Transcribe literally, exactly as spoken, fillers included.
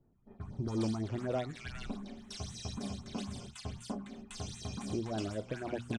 volumen general. Y bueno, ya tenemos un